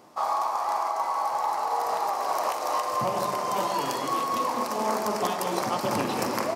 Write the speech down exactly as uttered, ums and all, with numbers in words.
Post question, you get the floor for finals competition.